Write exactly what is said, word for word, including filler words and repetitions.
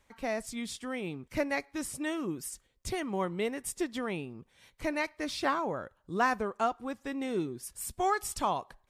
Podcasts you stream. Connect the snooze. ten more minutes to dream. Connect the shower. Lather up with the news. Sports talk.